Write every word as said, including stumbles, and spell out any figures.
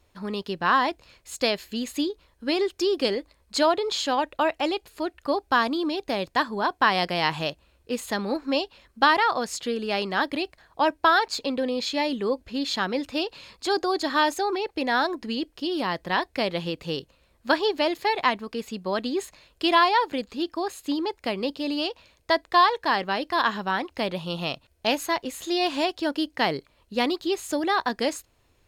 होने के बाद Steph VC, will टीगल, Jordan short और एलिट फुट को पानी में तैरता हुआ पाया गया है। इस समूह में बारह ऑस्ट्रेलियाई नागरिक और पाँच इंडोनेशियाई लोग भी शामिल थे, जो दो जहाज़ों में पिनांग द्वीप की यात्रा कर रहे थे। वहीं वेलफेयर एडवोकेसी बॉडीज किराया वृद्धि को सीमित करने के लिए तत्काल कार्रवाई का आह्वान कर रहे हैं। ऐसा इसलिए है क्योंकि कल यानी कि सोलह अगस्त